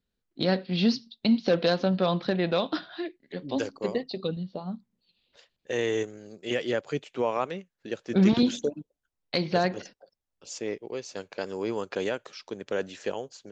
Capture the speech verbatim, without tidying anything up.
Il y a juste une seule personne peut entrer dedans. Je pense que D'accord. peut-être tu connais ça, hein. Et, et, et après, tu dois ramer? C'est-à-dire que tu es tout Oui, seul? Bah, c'est bah, exact. c'est ouais, c'est un canoë ou un kayak, je connais pas la différence, mais